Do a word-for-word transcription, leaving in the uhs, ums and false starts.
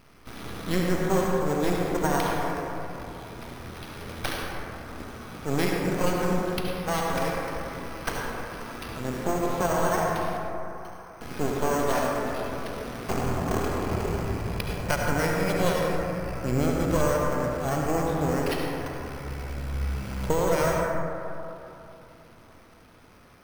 Remove the bar from its onboard storage. Pull it out.